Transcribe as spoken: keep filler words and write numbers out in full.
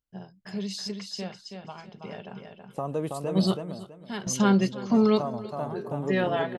Karışıkçı vardı bir ara. Sandviç değil mi? Değil mi? Ha, sandviç, kumru Tamam, tamam. Kumru diyorlar